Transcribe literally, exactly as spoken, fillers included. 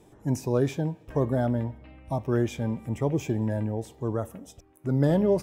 Installation, programming, operation, and troubleshooting manuals were referenced. The manuals